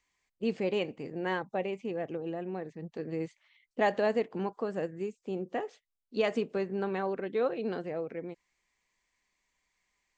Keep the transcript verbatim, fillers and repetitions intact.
diferentes, nada parecido a lo del almuerzo. Entonces trato de hacer como cosas distintas y así pues no me aburro yo y no se aburre mi.